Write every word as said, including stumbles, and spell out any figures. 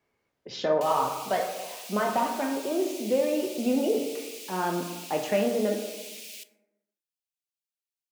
show off. But my background is very unique. Um, I trained in a